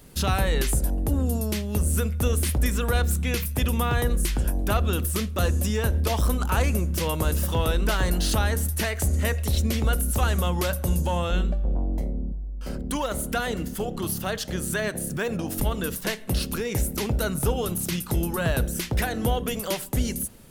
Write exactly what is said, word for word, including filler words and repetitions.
Scheiß, uh, sind es diese Rap-Skills, die du meinst? Doubles sind bei dir doch ein Eigentor, mein Freund. Deinen Scheiß-Text hätte ich niemals zweimal rappen wollen. Du hast deinen Fokus falsch gesetzt, wenn du von Effekten sprichst und dann so ins Mikro rappst. Kein Mobbing auf Beats,